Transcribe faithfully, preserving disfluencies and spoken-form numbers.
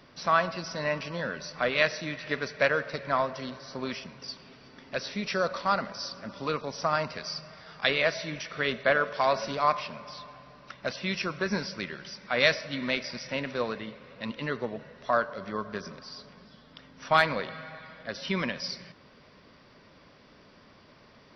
Scientists and engineers, I ask you to give us better technology solutions. As future economists and political scientists, I ask you to create better policy options. As future business leaders, I ask that you make sustainability an integral part of your business. Finally, as humanists,